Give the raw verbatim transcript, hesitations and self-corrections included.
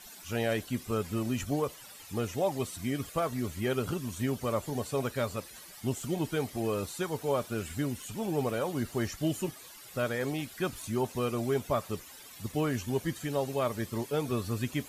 vem à equipa de Lisboa, mas logo a seguir Fábio Vieira reduziu para a formação da casa. No segundo tempo, a Seba Coates viu o segundo amarelo e foi expulso. Taremi cabeceou para o empate. Depois do apito final do árbitro, ambas as equipas